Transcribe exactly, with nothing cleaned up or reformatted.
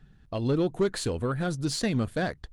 A little quicksilver has the same effect,